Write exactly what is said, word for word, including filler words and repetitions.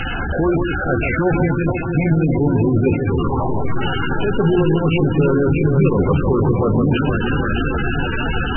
Хоть отщелкнет активный бонус зачет. Это было не очень-то дело, поскольку по отношению